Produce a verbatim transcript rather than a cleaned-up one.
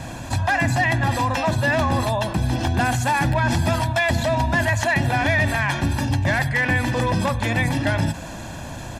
Parecen adornos de oro, las aguas con un beso humedecen la arena, que aquel embrujo tiene encanto.